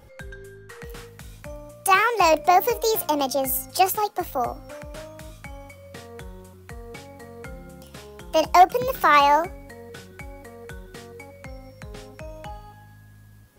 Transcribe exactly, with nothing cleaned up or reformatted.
Download both of these images just like before. Then open the file